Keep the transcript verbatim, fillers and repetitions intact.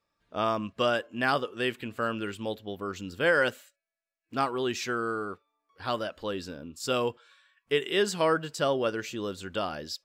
Um, but now that they've confirmed there's multiple versions of Aerith, not really sure how that plays in. So it is hard to tell whether she lives or dies.